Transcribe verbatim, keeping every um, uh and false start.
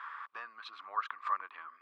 Then Missus Morse confronted him.